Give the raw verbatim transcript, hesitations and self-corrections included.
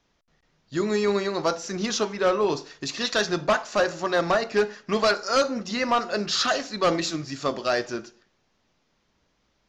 Junge, Junge, Junge, was ist denn hier schon wieder los? Ich krieg gleich eine Backpfeife von der Maike, nur weil irgendjemand einen Scheiß über mich und sie verbreitet.